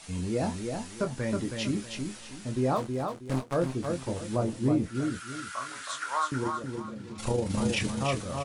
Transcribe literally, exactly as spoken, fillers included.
Elia, Elia, the bandit chief, chief, and the out, the out, and hardly called light read. Poem on Chicago.